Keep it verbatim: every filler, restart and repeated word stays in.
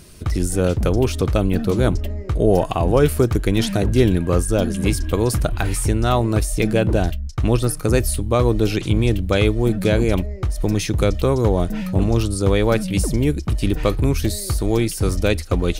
из-за того, что там нету рэм. О, а Wi-Fi это, конечно, отдельный базар. Здесь просто арсенал на все года. Можно сказать, Subaru даже имеет боевой гарем, с помощью которого он может завоевать весь мир и, телепортнувшись в свой, создать кабачок.